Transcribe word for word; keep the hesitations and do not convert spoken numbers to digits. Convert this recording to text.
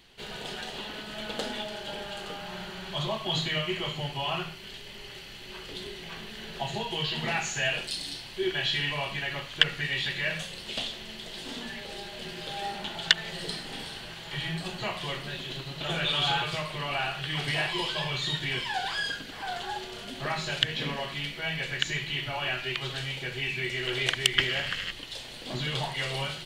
Az atmoszféra mikrofonban a fotósunk Russell, ő meséli valakinek a történéseket. És én a traktor, a traktor alá zsúbják, ott ahol Szutil. Russell Pécselor, aki rengeteg szép képe ajándékozna minket hétvégéről hétvégére, az ő hangja volt.